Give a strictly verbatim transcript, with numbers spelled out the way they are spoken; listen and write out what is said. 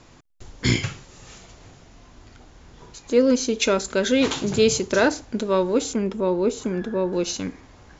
сделай сейчас скажи десять раз два восемь два восемь два восемь